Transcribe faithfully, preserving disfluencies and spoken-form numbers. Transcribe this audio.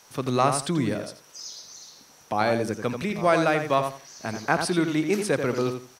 For the last two years, Payal is a complete wildlife buff and absolutely inseparable